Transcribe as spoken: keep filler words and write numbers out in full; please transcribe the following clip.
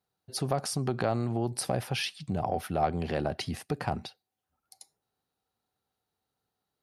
zu wachsen begann, wurden zwei verschiedene Auflagen relativ bekannt.